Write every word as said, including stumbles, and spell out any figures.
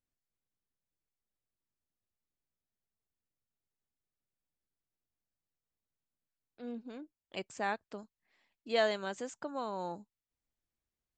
Ujú, exacto. Y además es como,